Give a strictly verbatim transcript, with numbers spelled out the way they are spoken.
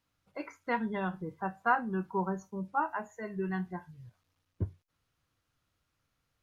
L'extérieur des façades ne correspond pas à celle de l'intérieur.